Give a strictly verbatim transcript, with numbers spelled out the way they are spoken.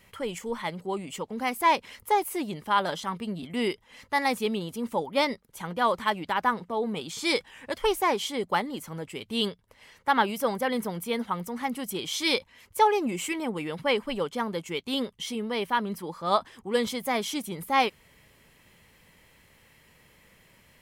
退出韩国羽球公开赛，再次引发了伤病疑虑。但赖洁闵已经否认，强调他与搭档都没事，而退赛是管理层的决定。大马羽总教练总监黄宗翰就解释，教练与训练委员会会有这样的决定，是因为发明组合无论是在世锦赛